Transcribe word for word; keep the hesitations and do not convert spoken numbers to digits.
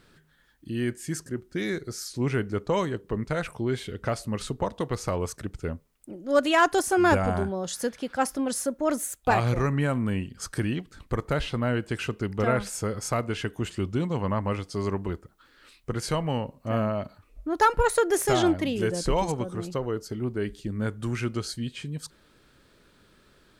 І ці скрипти служать для того, як пам'ятаєш, колись Customer Support писали скрипти. От я то саме да. подумала, що це такий Customer Support з пекла. Агромінний скрипт про те, що навіть якщо ти береш, так. садиш якусь людину, вона може це зробити. При цьому... А, ну там просто decision tree. Для цього використовуються люди, які не дуже досвідчені в